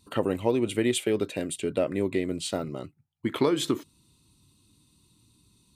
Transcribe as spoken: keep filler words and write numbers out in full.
covering Hollywood's various failed attempts to adapt Neil Gaiman's Sandman. We close the